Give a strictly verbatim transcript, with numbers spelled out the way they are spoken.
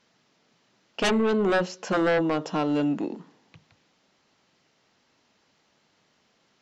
Cameron loves Telur Mata Lembu.